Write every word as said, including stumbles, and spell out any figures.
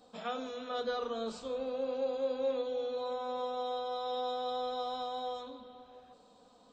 محمد رسول